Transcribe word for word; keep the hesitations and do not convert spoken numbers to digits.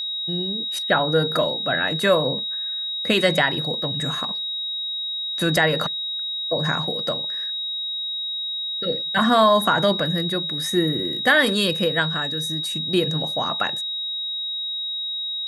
嗯，小的狗本来就可以在家里活动就好，就家里的空够它活动。对，然后法斗本身就不是，当然你也可以让它就是去练什么滑板，